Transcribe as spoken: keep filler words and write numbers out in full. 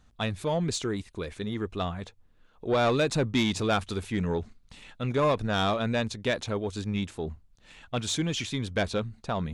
I informed Mister Heathcliff, and he replied, "Well, let her be till after the funeral, and go up now and then to get her what is needful, and as soon as she seems better, tell me."